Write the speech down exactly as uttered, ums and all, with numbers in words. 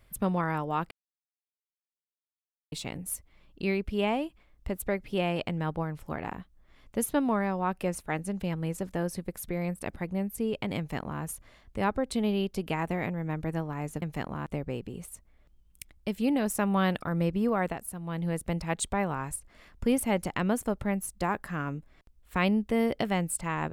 Memorial Walk locations: Erie, P A, Pittsburgh, P A, and Melbourne, Florida. This memorial walk gives friends and families of those who've experienced a pregnancy and infant loss the opportunity to gather and remember the lives of infant loss, their babies. If you know someone, or maybe you are that someone who has been touched by loss, please head to emmas footprints dot com, find the events tab,